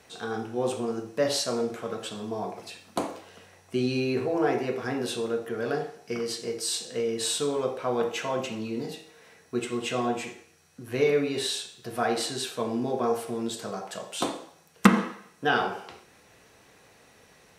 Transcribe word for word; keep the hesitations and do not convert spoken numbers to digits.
and was one of the best-selling products on the market. The whole idea behind the Solar Gorilla is it's a solar-powered charging unit which will charge various devices from mobile phones to laptops. Now,